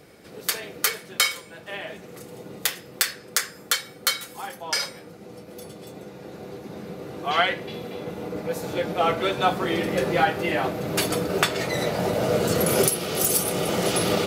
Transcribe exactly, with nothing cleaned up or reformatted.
the same distance from the edge. Eyeballing it. All right? This is uh, good enough for you to get the idea.